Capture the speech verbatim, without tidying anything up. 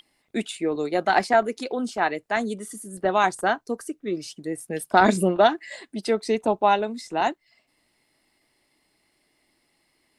üç yolu ya da aşağıdaki on işaretten yedisi sizde varsa toksik bir ilişkidesiniz tarzında birçok şey toparlamışlar.